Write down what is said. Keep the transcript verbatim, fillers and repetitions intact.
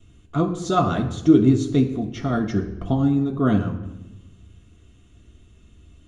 Outside stood his faithful charger, pawing the ground.